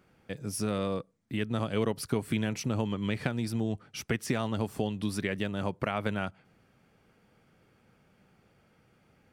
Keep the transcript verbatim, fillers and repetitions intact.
z jedného európskeho finančného mechanizmu špeciálneho fondu zriadeného práve na